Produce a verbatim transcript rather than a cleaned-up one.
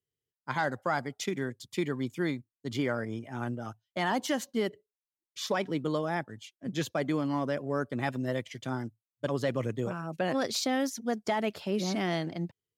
I hired a private tutor to tutor me through the G R E. And, uh, and I just did slightly below average just by doing all that work and having that extra time. But I was able to do wow, it. But well, it shows with dedication yeah. and